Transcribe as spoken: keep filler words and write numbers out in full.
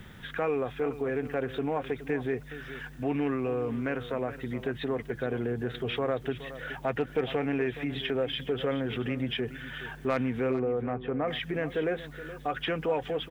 scală la fel, coerent, care să nu afecteze bunul mers al activităților pe care le desfășoară atât, atât persoanele fizice, dar și persoanele juridice la nivel național și, bineînțeles, accentul a fost